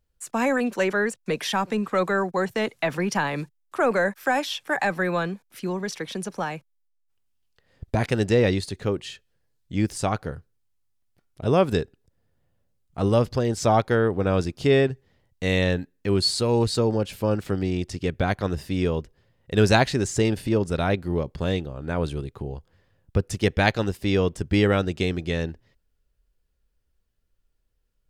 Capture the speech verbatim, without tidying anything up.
Inspiring flavors make shopping Kroger worth it every time. Kroger, fresh for everyone. Fuel restrictions apply. Back in the day, I used to coach youth soccer. I loved it. I loved playing soccer when I was a kid, and it was so, so much fun for me to get back on the field. And it was actually the same fields that I grew up playing on. That was really cool. But to get back on the field, to be around the game again,